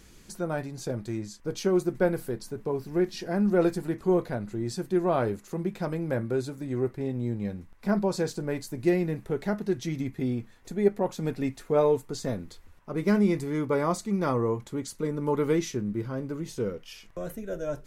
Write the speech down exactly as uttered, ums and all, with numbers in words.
the nineteen seventies that shows the benefits that both rich and relatively poor countries have derived from becoming members of the European Union. Campos estimates the gain in per capita G D P to be approximately twelve percent. I began the interview by asking Nauro to explain the motivation behind the research. Well, I think that there are